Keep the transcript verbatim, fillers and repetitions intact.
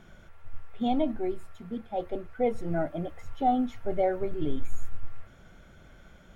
Penn agrees to be taken prisoner in exchange for their release.